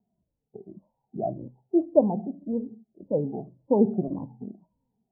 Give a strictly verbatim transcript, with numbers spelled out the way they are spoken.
Yani sistematik bir şey bu, soykırım aslında.